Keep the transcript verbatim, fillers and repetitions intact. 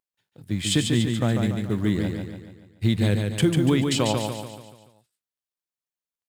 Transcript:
the Sydney training career. He'd had two weeks off